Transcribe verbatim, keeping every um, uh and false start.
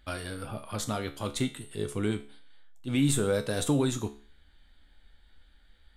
har snakket praktikforløb, det viser jo, at der er stor risiko